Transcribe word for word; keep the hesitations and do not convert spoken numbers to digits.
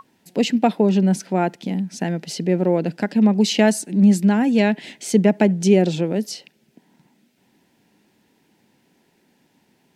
очень похожи на схватки сами по себе в родах. Как я могу сейчас, не зная, себя поддерживать?